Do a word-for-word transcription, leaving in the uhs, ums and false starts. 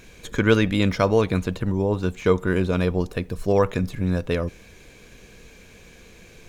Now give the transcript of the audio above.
could really be in trouble against the Timberwolves if Joker is unable to take the floor, considering that they are